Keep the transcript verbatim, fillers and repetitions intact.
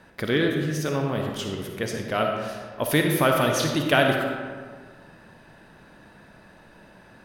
Grill, wie hieß der nochmal? Ich habe es schon wieder vergessen, egal. Auf jeden Fall fand ich es richtig geil. Ich